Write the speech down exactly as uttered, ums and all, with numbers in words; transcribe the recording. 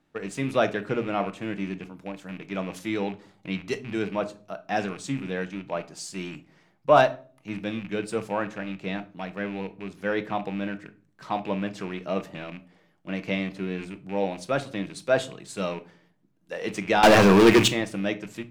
It seems like there could have been opportunities at different points for him to get on the field, and he didn't do as much uh, as a receiver there as you would like to see. But he's been good so far in training camp. Mike Vrabel was very complimentary, complimentary of him when it came to his role on special teams especially. So it's a guy that has a really good chance to make the